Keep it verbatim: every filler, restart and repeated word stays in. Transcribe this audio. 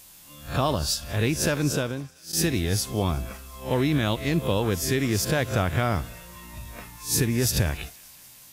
Call us at eight seven seven, Citius one or email info at citius tech dot com. Citius Tech.